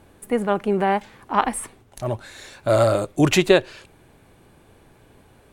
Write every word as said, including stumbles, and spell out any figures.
s velkým V a S. Ano, určitě